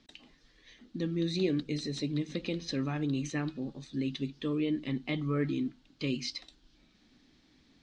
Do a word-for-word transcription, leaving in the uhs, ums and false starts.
The museum is a significant surviving example of late Victorian and Edwardian taste.